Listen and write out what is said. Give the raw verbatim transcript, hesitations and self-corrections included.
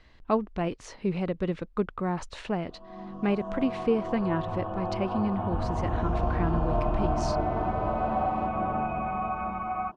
Old Bates, who had a bit of a good grassed flat, made a pretty fair thing out of it by taking in horses at half a crown a week apiece.